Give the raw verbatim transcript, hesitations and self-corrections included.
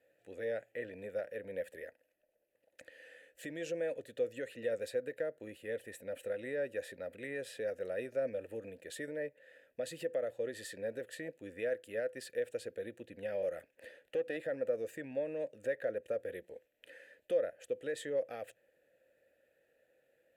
σπουδαία Ελληνίδα ερμηνεύτρια. Θυμίζουμε ότι το δύο χιλιάδες έντεκα που είχε έρθει στην Αυστραλία για συναυλίες σε Αδελαΐδα, Μελβούρνη και Σίδνεϊ, μας είχε παραχωρήσει συνέντευξη που η διάρκεια της έφτασε περίπου τη μια ώρα. Τότε είχαν μεταδοθεί μόνο δέκα λεπτά περίπου. Τώρα, στο πλαίσιο αυτού